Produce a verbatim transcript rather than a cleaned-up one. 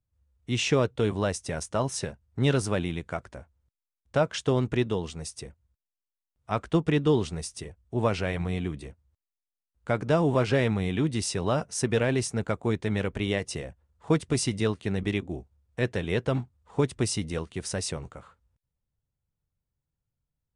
Еще от той власти остался, не развалили как-то. Так что он при должности. А кто при должности, уважаемые люди? Когда уважаемые люди села собирались на какое-то мероприятие, хоть посиделки на берегу, это летом, хоть посиделки в сосенках.